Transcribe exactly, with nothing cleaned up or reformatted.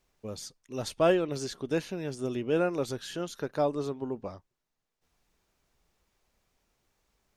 L'espai on es discuteixen i es deliberen les accions que cal desenvolupar.